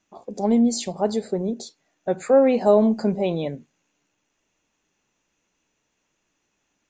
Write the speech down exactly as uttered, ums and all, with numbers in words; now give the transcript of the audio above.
dans l'émission radiophonique A Prairie Home Companion.